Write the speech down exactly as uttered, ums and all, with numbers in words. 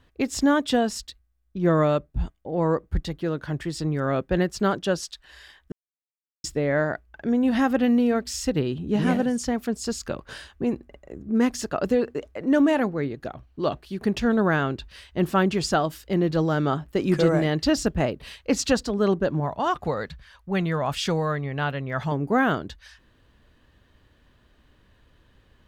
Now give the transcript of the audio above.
It's not just Europe or particular countries in Europe, and it's not just there. I mean, you have it in New York City. You have yes. it in San Francisco. I mean, Mexico. There, no matter where you go, look, you can turn around and find yourself in a dilemma that you Correct. Didn't anticipate. It's just a little bit more awkward when you're offshore and you're not in your home ground.